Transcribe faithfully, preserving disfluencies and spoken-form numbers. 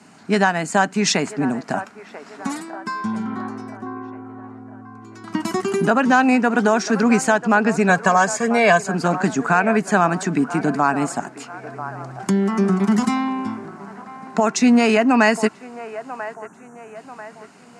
jedanaest sati i šest minuta. Dobar dan i dobrodošli u drugi sat magazina Talasanje. Ja sam Zorka Đukanović, vama ću biti do dvanaest sati. Počinje jednomesečni